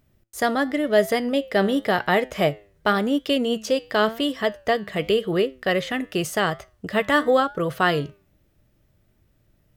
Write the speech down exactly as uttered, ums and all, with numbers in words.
समग्र वज़न में कमी का अर्थ है पानी के नीचे काफी हद तक घटे हुए कर्षण के साथ घटा हुआ प्रोफ़ाइल।